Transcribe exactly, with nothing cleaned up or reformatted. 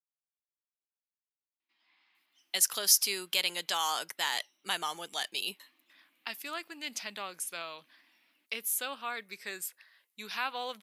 As close to getting a dog that my mom would let me. I feel like with Nintendogs, though, it's so hard because you have all of